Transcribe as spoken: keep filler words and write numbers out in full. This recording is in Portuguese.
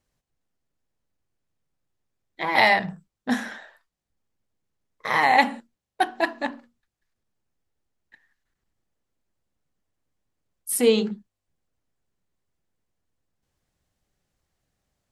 É, é. Sim.